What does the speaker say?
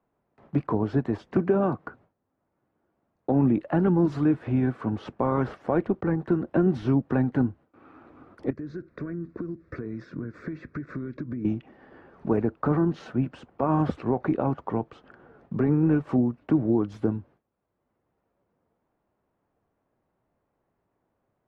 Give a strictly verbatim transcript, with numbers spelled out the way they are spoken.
Because it is too dark. Only animals live here from sparse phytoplankton and zooplankton. It is a tranquil place where fish prefer to be, where the current sweeps past rocky outcrops, bringing their food towards them.